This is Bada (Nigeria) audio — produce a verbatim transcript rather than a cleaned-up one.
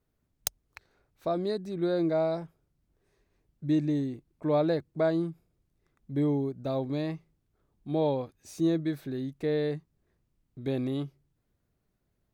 Famedi luenga bili kloale kpain bio dawme mo sien be flei ke beni.